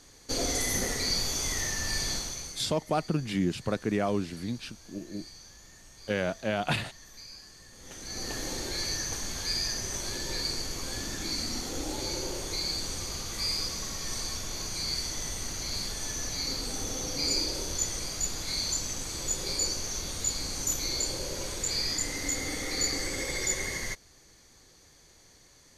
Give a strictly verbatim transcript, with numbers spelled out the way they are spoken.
Só quatro dias para criar os vinte... O, o, é, é...